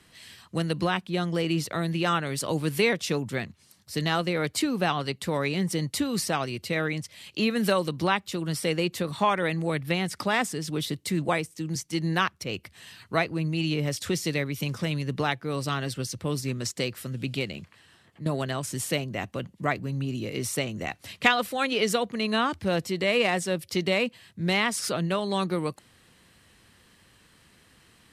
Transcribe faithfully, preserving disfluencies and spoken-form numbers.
when the black young ladies earned the honors over their children. So now there are two valedictorians and two salutarians, even though the black children say they took harder and more advanced classes, which the two white students did not take. Right-wing media has twisted everything, claiming the black girls' honors were supposedly a mistake from the beginning. No one else is saying that, but right-wing media is saying that. California is opening up uh, today. As of today, masks are no longer required.